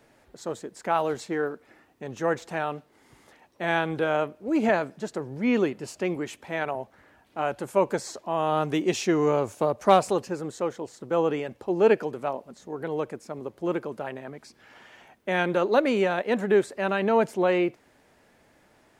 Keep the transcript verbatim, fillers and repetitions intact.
associate scholars here in Georgetown. And uh, we have just a really distinguished panel uh, to focus on the issue of uh, proselytism, social stability, and political development. So we're going to look at some of the political dynamics. And uh, let me uh, introduce, and I know it's late,